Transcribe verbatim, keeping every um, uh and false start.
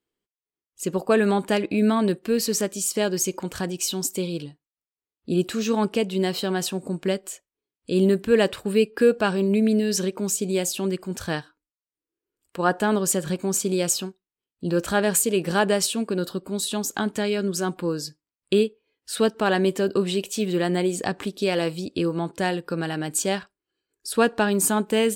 C'est pourquoi le mental humain ne peut se satisfaire de ces contradictions stériles. Il est toujours en quête d'une affirmation complète, et il ne peut la trouver que par une lumineuse réconciliation des contraires. Pour atteindre cette réconciliation, il doit traverser les gradations que notre conscience intérieure nous impose, et, soit par la méthode objective de l'analyse appliquée à la vie et au mental comme à la matière, soit par une synthèse